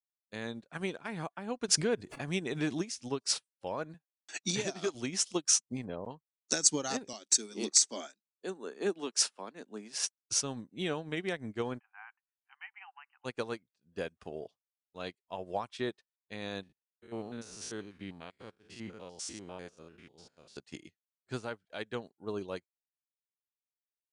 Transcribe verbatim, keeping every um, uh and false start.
And I mean, I ho I hope it's good. I mean, it at least looks fun. It Yeah. at least looks, you know, That's what I it thought too, it it looks fun. it loo it looks fun at least. So, you know, maybe I can go into that, and maybe I'll like it like I liked Deadpool. Like, I'll watch it, and it won't necessarily be my cup of tea, but I'll see why it's other people's cups of tea. 'Cause I've I don't really like